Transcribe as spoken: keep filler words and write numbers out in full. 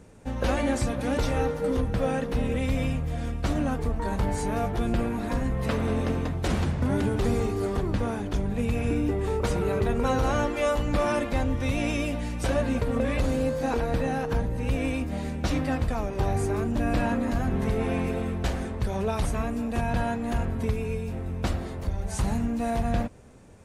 Hanya sekejap ku berdiri, ku lakukan sepenuh hati. Peduli ku peduli, siang dan malam yang berganti. Sedihku ini tak ada arti jika kaulah sandaran hati. Kaulah sandaran hati, sandaran